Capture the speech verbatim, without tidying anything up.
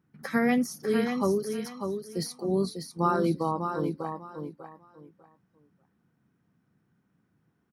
Currently hosts hosts the school's volleyball program.